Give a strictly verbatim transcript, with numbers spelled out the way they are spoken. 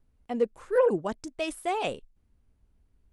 And the crew, what did they say?